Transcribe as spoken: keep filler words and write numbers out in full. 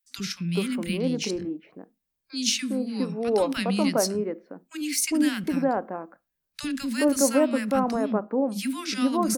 то шумели, то шумели прилично. прилично. Ничего, Ничего, потом помирятся. Потом помирятся. У них всегда, У них всегда так. так. Только в Только это самое потом его жалобы, его жалобы